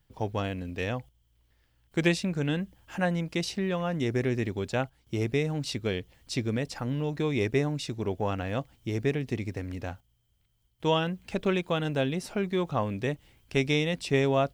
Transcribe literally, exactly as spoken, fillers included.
거부하였는데요. 그 대신 그는 하나님께 신령한 예배를 드리고자 예배 형식을 지금의 장로교 예배 형식으로 고안하여 예배를 드리게 됩니다. 또한 캐톨릭과는 달리 설교 가운데 개개인의 죄와